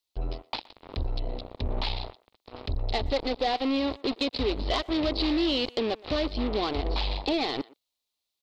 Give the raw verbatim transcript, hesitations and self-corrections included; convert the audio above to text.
At Fitness Avenue, we get you exactly what you need in the price you want it. And